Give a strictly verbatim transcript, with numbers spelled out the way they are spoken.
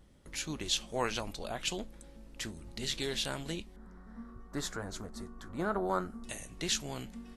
through this horizontal axle to this gear assembly. This transmits it to the other one, and this one